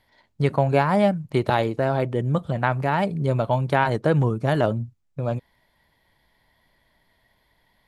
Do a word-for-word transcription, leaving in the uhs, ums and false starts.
Như con gái á, thì thầy tao hay định mức là năm cái, nhưng mà con trai thì tới mười cái lận. Nhưng mà